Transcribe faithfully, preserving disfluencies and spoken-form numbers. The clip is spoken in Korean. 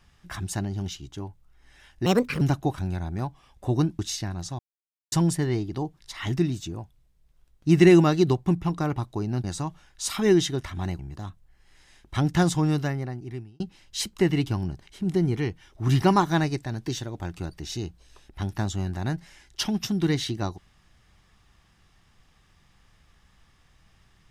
감싸는 형식이죠. 랩은 아름답고 강렬하며 곡은 묻히지 않아서 기성세대에게도 잘 들리지요. 이들의 음악이 높은 평가를 받고 있는 데서 사회의식을 담아냅니다. 방탄소년단이라는 이름이 십 대들이 겪는 힘든 일을 우리가 막아내겠다는 뜻이라고 밝혀왔듯이 방탄소년단은 청춘들의 시각